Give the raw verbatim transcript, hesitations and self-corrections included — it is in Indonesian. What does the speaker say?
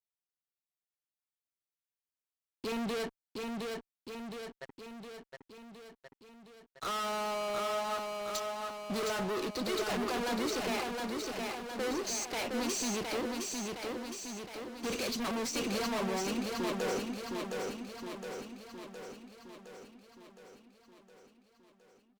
yang dia yang dia yang dia yang dia yang dia yang dia uh, di lagu itu tuh bukan bukan lagu sih kayak lagu sih kayak terus kayak misi gitu misi gitu misi gitu jadi kayak cuma musik dia ngomongin dia ngomongin dia ngomongin dia ngomongin